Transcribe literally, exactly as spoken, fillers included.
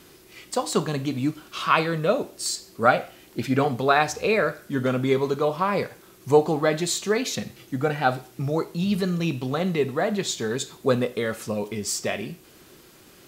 It's also going to give you higher notes, right? If you don't blast air, you're going to be able to go higher. Vocal registration, you're going to have more evenly blended registers when the airflow is steady.